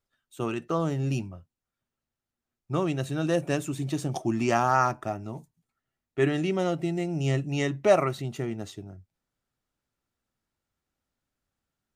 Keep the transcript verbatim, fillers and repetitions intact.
sobre todo en Lima, ¿no? Binacional debe tener sus hinchas en Juliaca, ¿no? Pero en Lima no tienen, ni el, ni el perro es hincha de Binacional.